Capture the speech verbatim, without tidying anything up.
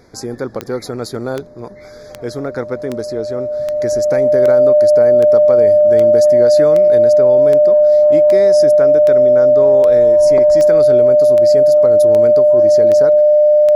Presidente del Partido de Acción Nacional, ¿no? Es una carpeta de investigación que se está integrando, que está en etapa de, de investigación en este momento y que se están determinando eh, si existen los elementos suficientes para en su momento judicializar.